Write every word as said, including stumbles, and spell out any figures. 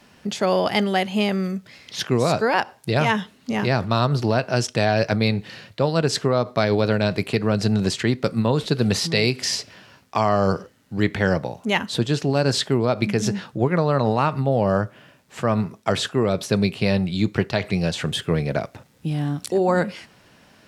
control and let him screw up. Screw up. Yeah. Yeah. Yeah. Yeah. Moms, let us dad. I mean, don't let us screw up by whether or not the kid runs into the street, but most of the mistakes mm-hmm. are repairable. Yeah. So just let us screw up because mm-hmm. we're going to learn a lot more from our screw ups than we can you protecting us from screwing it up. Yeah. Or